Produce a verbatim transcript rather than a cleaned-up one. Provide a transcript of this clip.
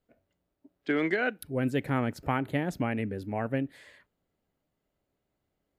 Doing good. Wednesday Comics Podcast. My name is Marvin.